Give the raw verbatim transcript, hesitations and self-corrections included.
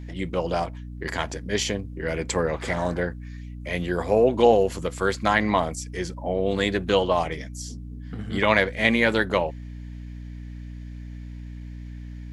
You build out your content mission, your editorial calendar, and your whole goal for the first nine months is only to build audience. Mm-hmm. You don't have any other goal.